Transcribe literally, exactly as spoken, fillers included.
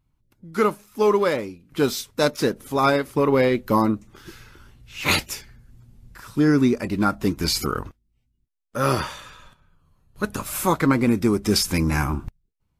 gonna float away. Just, that's it. Fly, float away, gone. Shit. Clearly, I did not think this through. Ugh. What the fuck am I gonna do with this thing now?